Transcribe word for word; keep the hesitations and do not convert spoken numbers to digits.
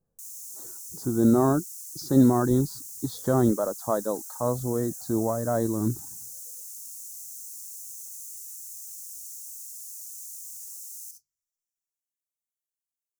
To the north, Saint Martin's is joined by a tidal causeway to White Island.